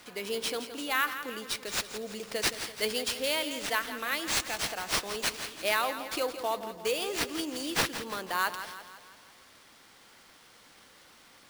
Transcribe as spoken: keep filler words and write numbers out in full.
da gente ampliar políticas públicas, da gente realizar mais castrações, é algo que eu cobro desde o início do mandato.